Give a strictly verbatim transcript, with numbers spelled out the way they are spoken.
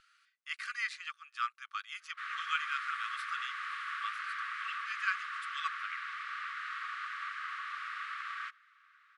এখানে এসে যখন জানতে পারি যে বড় গাড়ি রাখার ব্যবস্থা নেই, মাথা বলতে যায় যে কিছু বলার থাকে।